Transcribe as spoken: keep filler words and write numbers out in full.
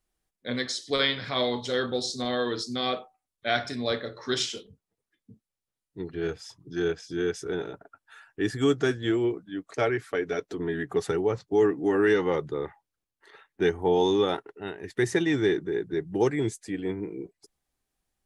and explain how Jair Bolsonaro is not acting like a Christian. Yes, yes, yes. Uh, it's good that you you clarify that to me, because I was wor worried about the the whole, uh, uh, especially the, the the voting stealing